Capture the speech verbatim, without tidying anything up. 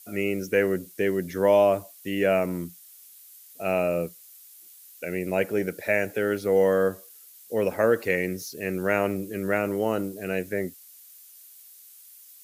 means they would they would draw the um uh I mean likely the Panthers or or the Hurricanes in round in round one, and I think